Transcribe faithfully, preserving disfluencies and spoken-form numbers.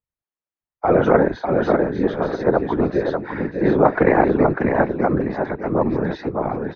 Aleshores, aleshores, es va ser a Politzer i es va crear i van crear l'administrativa municipal.